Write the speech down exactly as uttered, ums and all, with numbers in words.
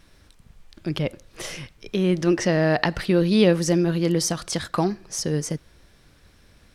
Ok. Et donc, euh, a priori, vous aimeriez le sortir quand, ce, cette